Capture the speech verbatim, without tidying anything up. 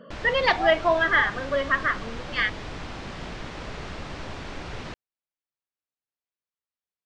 ก็นี่แหละกูเลยโทรมาหามึงกูเลยทักหามึงไง